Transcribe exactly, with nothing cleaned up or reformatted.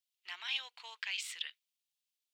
名前を公開する。